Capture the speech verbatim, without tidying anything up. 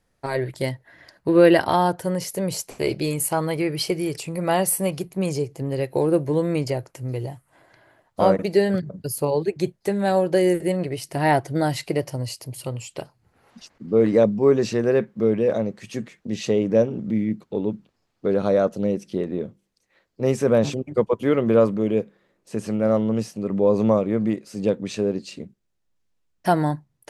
halbuki. Bu böyle aa tanıştım işte bir insanla gibi bir şey değil. Çünkü Mersin'e gitmeyecektim direkt. Orada bulunmayacaktım bile. Ama bir Aynen. dönüm noktası oldu. Gittim ve orada dediğim gibi işte hayatımın aşkıyla tanıştım sonuçta. Böyle ya böyle şeyler hep böyle hani küçük bir şeyden büyük olup böyle hayatına etki ediyor. Neyse ben şimdi kapatıyorum. Biraz böyle sesimden anlamışsındır. Boğazım ağrıyor. Bir sıcak bir şeyler içeyim. Tamam.